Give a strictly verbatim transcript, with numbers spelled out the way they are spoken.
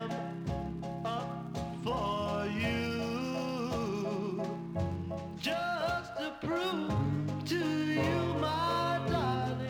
up for you, just to prove to you, my darling.